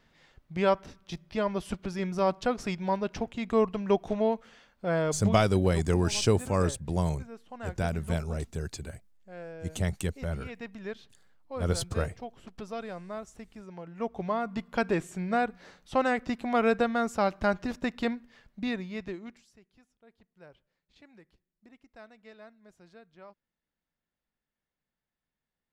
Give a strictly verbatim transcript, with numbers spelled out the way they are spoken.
Biat ciddi anlamda sürprize imza atacaksa idmanda çok iyi gördüm Lokum'u. Uh, and by the way, there were shofars blown at that event right there today. It can't get better. Let us pray. Çok sürpriz arayanlar sekiz numara Lokum'a dikkat etsinler. Son ayak tekim var. Redemens alternatif tekim bir, yedi, üç, sekiz rakipler. Şimdi bir iki tane gelen mesaja cevap